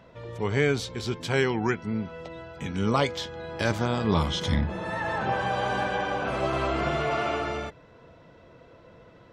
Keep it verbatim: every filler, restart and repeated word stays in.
For his is a tale written in light everlasting.